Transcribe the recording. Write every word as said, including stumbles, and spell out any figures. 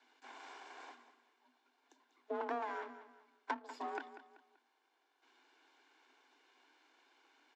Обзор.